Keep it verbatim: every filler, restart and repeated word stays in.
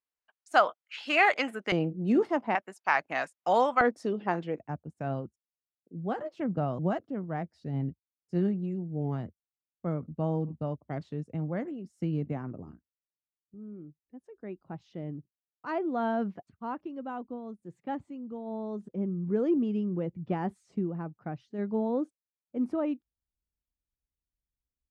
So here is the thing. You have had this podcast over two hundred episodes. What is your goal? What direction do you want for Bold Goal Crushers, and where do you see it down the line? Mm, that's a great question. I love talking about goals, discussing goals, and really meeting with guests who have crushed their goals. And so I